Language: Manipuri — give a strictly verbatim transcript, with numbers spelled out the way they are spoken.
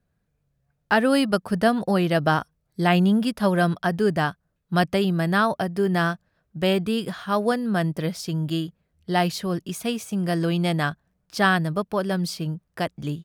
ꯑꯔꯣꯏꯕ ꯈꯨꯗꯝ ꯑꯣꯏꯔꯕ ꯂꯥꯏꯅꯤꯡꯒꯤ ꯊꯧꯔꯝ ꯑꯗꯨꯗ ꯃꯇꯩ ꯃꯅꯥꯎ ꯑꯗꯨꯅ ꯚꯦꯗꯤꯛ ꯍꯋꯟ ꯃꯟꯇ꯭ꯔꯁꯤꯡꯒꯤ ꯂꯥꯏꯁꯣꯜ ꯏꯁꯩꯁꯤꯡꯒ ꯂꯣꯏꯅꯅ ꯆꯥꯅꯕ ꯄꯣꯠꯂꯝꯁꯤꯡ ꯀꯠꯂꯤ꯫